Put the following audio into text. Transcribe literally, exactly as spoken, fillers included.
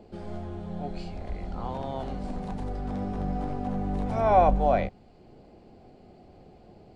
Okay, um... oh boy.